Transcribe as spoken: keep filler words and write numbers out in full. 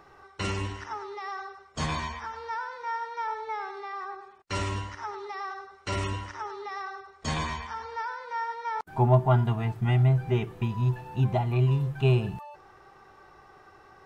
Como cuando ves memes de Piggy y dale like.